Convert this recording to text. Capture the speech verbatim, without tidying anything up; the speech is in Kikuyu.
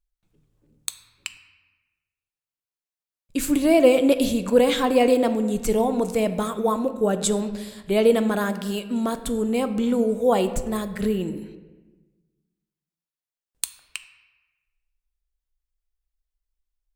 Iburi rĩrĩ nĩ ihingũre harĩa rĩna mũnyitĩro mũthemba wa mũkwanjũ rĩrĩa rĩna marangi matune, blue, white na green.